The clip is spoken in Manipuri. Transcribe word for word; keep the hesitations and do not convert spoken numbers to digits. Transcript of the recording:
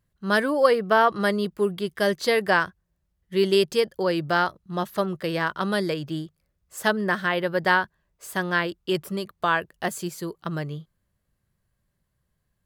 ꯃꯔꯨꯑꯣꯏꯕ ꯃꯅꯤꯄꯨꯔꯒꯤ ꯀꯜꯆꯔꯒ ꯔꯤꯂꯦꯇꯦꯗ ꯑꯣꯏꯕ ꯃꯐꯝ ꯀꯌꯥ ꯑꯃ ꯂꯩꯔꯤ, ꯁꯝꯅ ꯍꯥꯏꯔꯕꯗ ꯁꯉꯥꯏ ꯏꯊꯅꯤꯛ ꯄꯥꯔꯛ ꯑꯁꯤꯁꯨ ꯑꯃꯅꯤ꯫